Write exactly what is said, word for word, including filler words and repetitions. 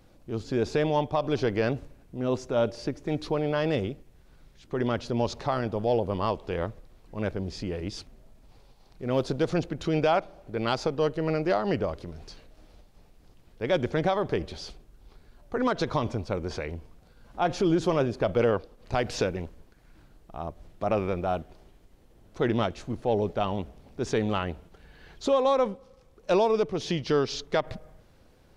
You'll see the same one published again, Milstad sixteen twenty-nine A, which is pretty much the most current of all of them out there on F M E C As. You know what's the difference between that, the NASA document, and the Army document? They got different cover pages. Pretty much the contents are the same. Actually, this one has got better typesetting. Uh, but other than that, pretty much we followed down the same line. So a lot of, a lot of the procedures got